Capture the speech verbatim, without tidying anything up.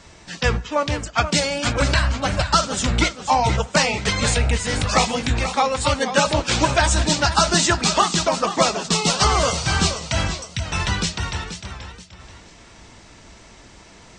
Employment's a game, we're not like the others who get all the fame. If you think it's in trouble, you can call us on the double. We're faster than the others, you'll be hooked on the brothers. Uh.